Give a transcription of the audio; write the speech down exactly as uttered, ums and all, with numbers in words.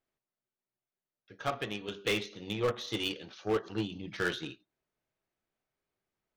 The company was based in New York City and Fort Lee, New Jersey.